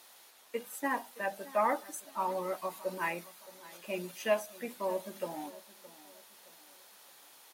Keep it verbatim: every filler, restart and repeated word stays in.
It is said that the darkest hour of the night came just before the dawn.